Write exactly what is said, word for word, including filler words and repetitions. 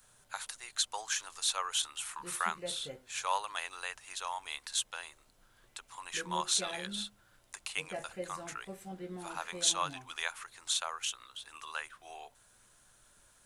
After the expulsion of the Saracens from France, Charlemagne led his army into Spain to punish Marsilius, the king of that country, for having sided with the African Saracens in the late war.